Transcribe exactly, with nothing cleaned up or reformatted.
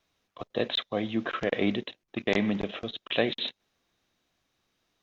But that's why you created the game in the first place.